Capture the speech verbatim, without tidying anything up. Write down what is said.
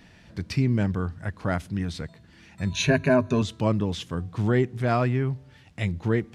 the team member at Craft Music, and check out those bundles for great value and great